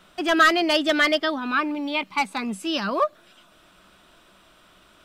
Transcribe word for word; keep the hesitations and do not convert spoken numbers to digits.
जमाने नई जमाने का हमान में नियर फैशन सी है।